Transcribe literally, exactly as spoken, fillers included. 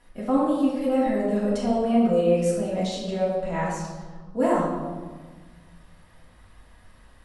If only he could have heard the hotel landlady exclaim as she drove past, "Well,